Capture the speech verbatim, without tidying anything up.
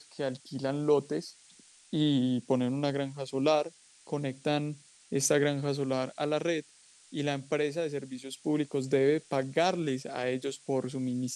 que alquilan lotes y ponen una granja solar, conectan esta granja solar a la red y la empresa de servicios públicos debe pagarles a ellos por suministrar